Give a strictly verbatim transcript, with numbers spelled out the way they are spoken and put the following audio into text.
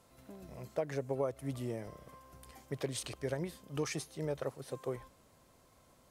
Mm. Также бывает в виде металлических пирамид до шести метров высотой.